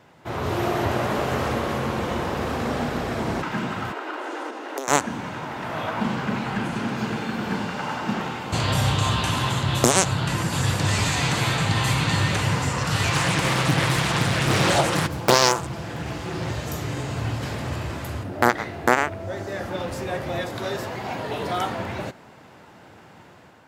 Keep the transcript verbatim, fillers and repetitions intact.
Right there, Phil. See that glass, please? On top?